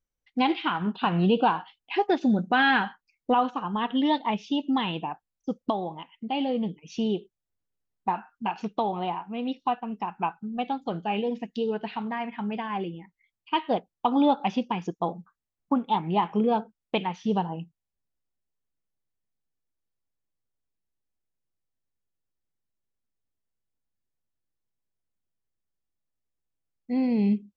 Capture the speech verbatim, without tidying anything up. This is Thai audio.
งั้นถามถามนี้ดีกว่าถ้าเกิดสมมติว่าเราสามารถเลือกอาชีพใหม่แบบสุดโต่งอ่ะได้เลยหนึ่งอาชีพแบบแบบสุดโต่งเลยอ่ะไม่มีข้อจำกัดแบบไม่ต้องสนใจเรื่องสกิลเราจะทำได้ไม่ทำไม่ได้อะไรเงี้ยถ้าเกิดต้องเลือกอาชีพใหม่สุดโต่งคุณแอมอยากเลือกเป็นอาชีพอะไรอืม